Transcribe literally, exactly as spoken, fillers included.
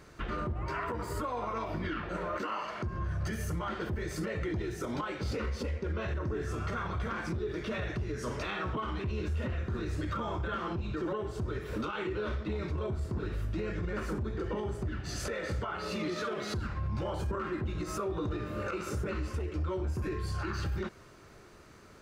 Facade on you. God, this is my defense mechanism. Mic check, check the mannerism. Kamikaze living catechism. Adam bombing in his cataclysm. Calm down, need the road split. Light it up, then blow split. Then messing with the bow speech. Stash spot, she is show shit. Mossberg to get your solar lift. Ace of Spades taking golden steps. Itchy feet.